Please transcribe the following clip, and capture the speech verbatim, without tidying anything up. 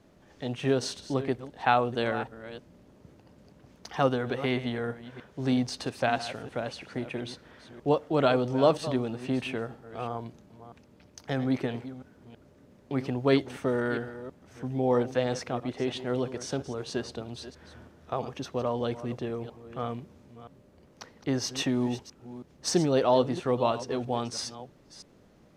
and just look at how their how their behavior leads to faster and faster creatures. What what I would love to do in the future, um, and we can we can wait for for more advanced computation or look at simpler systems, um, which is what I'll likely do, um, is to simulate all of these robots at once